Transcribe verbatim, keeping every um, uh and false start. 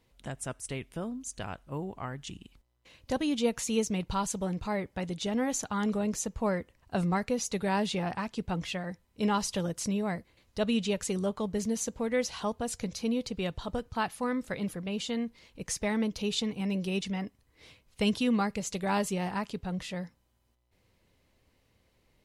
That's upstate films dot org. W G X C is made possible in part by the generous ongoing support of Marcus DeGrazia Acupuncture in Austerlitz, New York. W G X C local business supporters help us continue to be a public platform for information, experimentation, and engagement. Thank you, Marcus DeGrazia Acupuncture.